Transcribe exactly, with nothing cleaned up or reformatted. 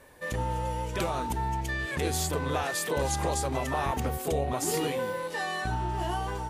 Done. It's them last thoughts crossing my mind before my sleep.